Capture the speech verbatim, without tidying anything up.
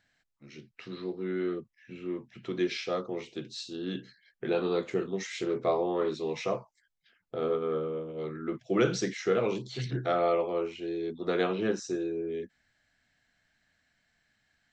J'ai toujours eu plus, euh, plutôt des chats quand j'étais petit. Et là, même actuellement, je suis chez mes parents et ils ont un chat. Euh, le problème, c'est que je suis allergique. Alors, j'ai mon allergie, elle s'est